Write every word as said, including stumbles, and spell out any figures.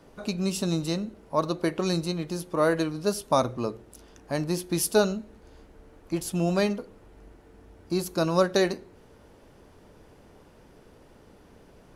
ignition engine or the petrol engine, it is provided with the spark plug, and this piston, its movement is converted